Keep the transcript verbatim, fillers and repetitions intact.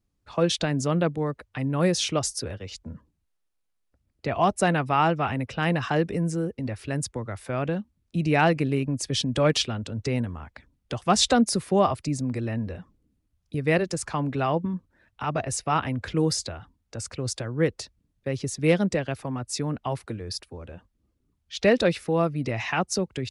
Holstein-Sonderburg ein neues Schloss zu errichten. Der Ort seiner Wahl war eine kleine Halbinsel in der Flensburger Förde, ideal gelegen zwischen Deutschland und Dänemark. Doch was stand zuvor auf diesem Gelände? Ihr werdet es kaum glauben, aber es war ein Kloster, das Kloster Ritt, welches während der Reformation aufgelöst wurde. Stellt euch vor, wie der Herzog durch